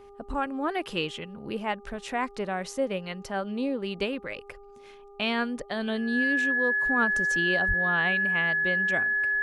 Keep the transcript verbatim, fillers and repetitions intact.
Upon one occasion, we had protracted our sitting until nearly daybreak, and an unusual quantity of wine had been drunk.